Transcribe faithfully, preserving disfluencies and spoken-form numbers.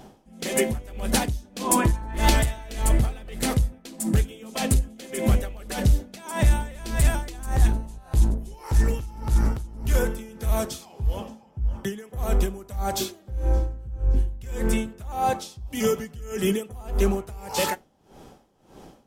Get in touch, baby girl, in a